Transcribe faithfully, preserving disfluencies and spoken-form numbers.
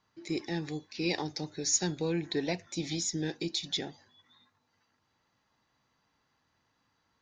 Il a été invoqué en tant que symbole de l'activisme étudiant.